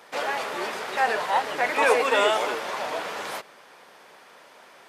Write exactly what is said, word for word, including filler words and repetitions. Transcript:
Cara, pega você.